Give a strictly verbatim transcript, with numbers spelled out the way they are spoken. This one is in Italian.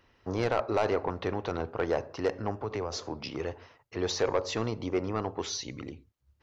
maniera l'aria contenuta nel proiettile non poteva sfuggire, e le osservazioni divenivano possibili.